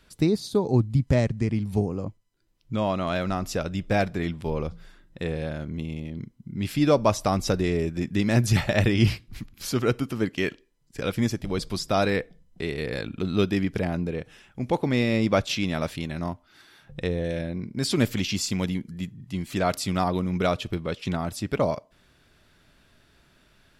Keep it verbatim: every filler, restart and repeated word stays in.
stesso o di perdere il volo? No, no, è un'ansia di perdere il volo. Eh, mi, mi fido abbastanza de, de, dei mezzi aerei, soprattutto perché se alla fine se ti vuoi spostare eh, lo, lo devi prendere. Un po' come i vaccini alla fine, no? Eh, nessuno è felicissimo di, di, di infilarsi un ago in un braccio per vaccinarsi, però